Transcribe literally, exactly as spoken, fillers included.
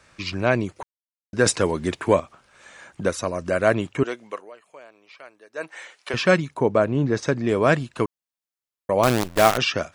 ژنانی دەستەوە گرتووە. دەسەڵاتدارانی تورک بڕوای خۆیان نیشان دەدەن کە شاری کۆبانی لەسەر لێواری کەوتەڕەوانی داعشە.